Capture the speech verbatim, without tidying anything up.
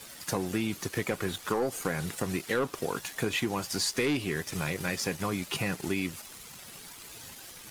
to leave to pick up his girlfriend from the airport because she wants to stay here tonight. And I said, no, you can't leave